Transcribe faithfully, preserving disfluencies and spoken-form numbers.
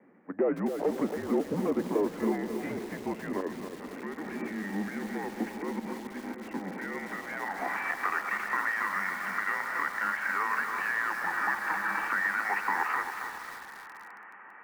Gallo ha ofrecido una declaración institucional. Claro que sí, el gobierno ha apostado por un proceso social de diálogo para que esta vía de esperanza de que hoy se abre y llegue a buen puerto, seguiremos trabajando.